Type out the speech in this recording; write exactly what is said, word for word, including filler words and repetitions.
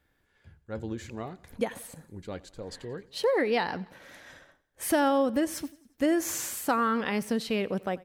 Revolution Rock? Yes. Would you like to tell a story? Sure, yeah. So this this song I associate with like